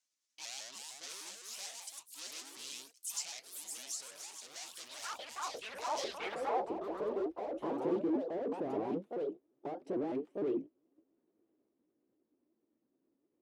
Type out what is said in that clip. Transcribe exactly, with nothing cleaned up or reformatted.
Up to right three.